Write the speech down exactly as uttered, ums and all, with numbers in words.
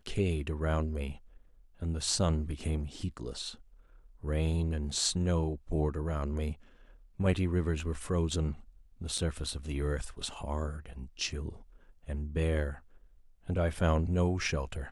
decayed around me, and the sun became heatless. Rain and snow poured around me. Mighty rivers were frozen. The surface of the earth was hard and chill and bare, and I found no shelter.